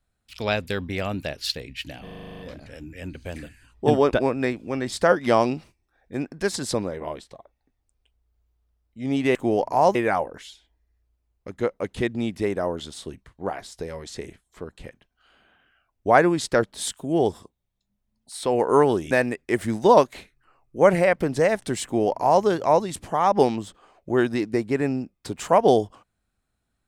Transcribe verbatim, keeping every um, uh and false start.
glad they're beyond that stage now yeah. and, and independent. Well, when, when they when they start young, and this is something I've always thought, you need a school all eight hours. A, a kid needs eight hours of sleep, rest, they always say, for a kid. Why do we start the school so early? Then if you look, what happens after school, all the all these problems where they, they get into trouble,